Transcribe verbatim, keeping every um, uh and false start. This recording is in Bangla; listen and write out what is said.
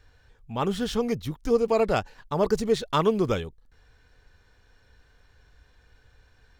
মানুষের সঙ্গে যুক্ত হতে পারাটা আমার কাছে বেশ আনন্দদায়ক।